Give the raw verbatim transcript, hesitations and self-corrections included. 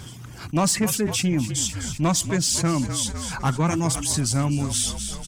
Nós refletimos, nós pensamos, agora nós precisamos